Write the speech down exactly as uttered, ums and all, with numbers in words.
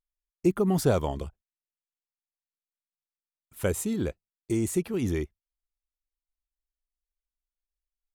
et commencez à vendre. Facile et sécurisé.